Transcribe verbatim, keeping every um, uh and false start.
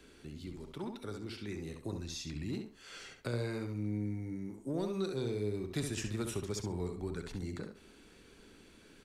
Его труд «Размышления о насилии», он тысяча девятьсот восьмого года книга.